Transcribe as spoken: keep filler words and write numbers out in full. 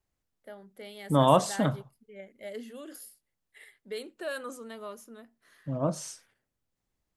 Então tem essa cidade Nossa, que é, é, juro, bem Thanos o negócio, né? nossa.